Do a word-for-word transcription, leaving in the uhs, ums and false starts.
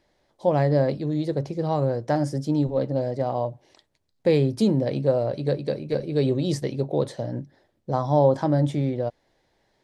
后来的，由于这个 TikTok 当时经历过这个叫被禁的一个一个一个一个一个有意思的一个过程，然后他们去的。